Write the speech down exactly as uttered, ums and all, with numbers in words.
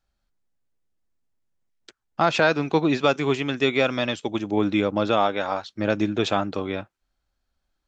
हाँ, शायद उनको इस बात की खुशी मिलती है कि यार मैंने इसको कुछ बोल दिया, मजा आ गया, हाँ मेरा दिल तो शांत हो गया।